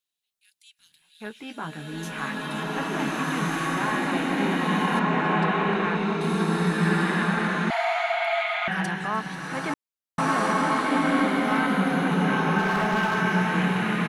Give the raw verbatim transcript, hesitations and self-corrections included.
Healthy boundary ค่ะก็คืออันที่หนึ่งเนี่ยว่าเราดูนะคะนะคะแล้วก็ก็จะ